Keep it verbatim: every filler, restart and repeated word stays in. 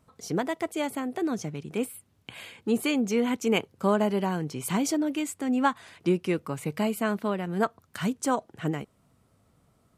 島田克也さんとのおしゃべりです。にせんじゅうはちねんコーラルラウンジ最初のゲストには琉球湖世界遺産フォーラムの会長花井